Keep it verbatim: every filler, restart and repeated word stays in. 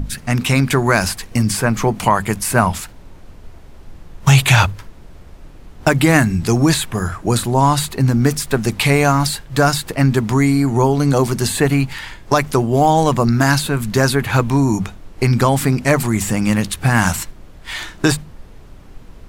and came to rest in Central Park itself. "Wake up." Again, the whisper was lost in the midst of the chaos, dust and debris rolling over the city like the wall of a massive desert haboob, engulfing everything in its path. The